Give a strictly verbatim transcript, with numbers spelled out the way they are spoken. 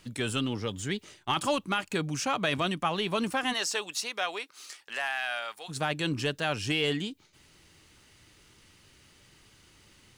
quelques-unes aujourd'hui. Entre autres, Marc Bouchard, ben, il va nous parler, il va nous faire un essai routier, ben oui, la Volkswagen Jetta G L I.